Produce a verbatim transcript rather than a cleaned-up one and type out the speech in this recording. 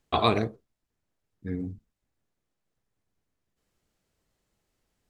rõ rồi đấy. Ừ.